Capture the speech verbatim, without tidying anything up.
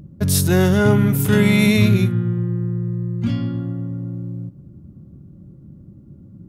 Sets them free.